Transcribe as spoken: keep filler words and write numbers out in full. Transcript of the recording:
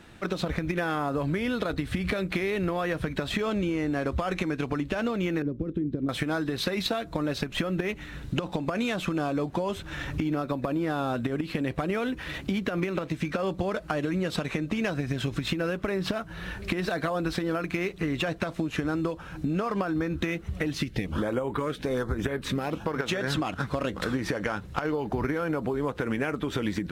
Puertos Argentina dos mil ratifican que no hay afectación ni en Aeroparque Metropolitano ni en el Aeropuerto Internacional de Ezeiza, con la excepción de dos compañías, una low cost y una compañía de origen español, y también ratificado por Aerolíneas Argentinas desde su oficina de prensa, que es, acaban de señalar que eh, ya está funcionando normalmente el sistema. La low cost es JetSmart, porque JetSmart, correcto. Dice acá, algo ocurrió y no pudimos terminar tu solicitud.